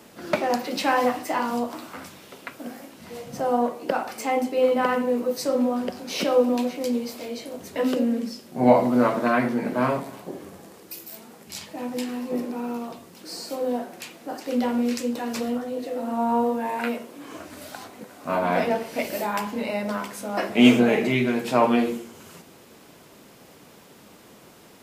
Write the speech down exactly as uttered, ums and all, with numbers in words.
You're going to have to try and act it out. So you've got to pretend to be in an argument with someone and show emotion and use facial expressions. Um, what am I going to have an argument about? Going to have an argument about something that's been damaged and trying to blame on each other. Oh, right. Alright. You're going to pick an argument here, Mark. So are you going to tell me